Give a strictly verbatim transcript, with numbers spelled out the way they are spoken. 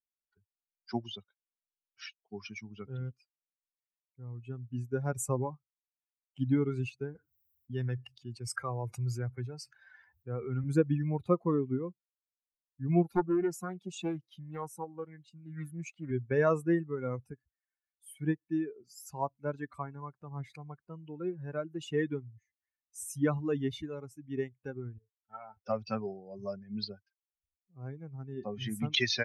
Çok uzak. Koğuşa çok uzak. Evet. Ya hocam biz de her sabah gidiyoruz işte. Yemek yiyeceğiz, kahvaltımızı yapacağız. Ya önümüze bir yumurta koyuluyor. Yumurta böyle sanki şey kimyasalların içinde yüzmüş gibi. Beyaz değil böyle artık. Sürekli saatlerce kaynamaktan, haşlamaktan dolayı herhalde şeye dönmüş. Siyahla yeşil arası bir renkte böyle. Ha, tabii tabii o vallahi nemli zaten. Aynen hani tabii insan... şey bir keser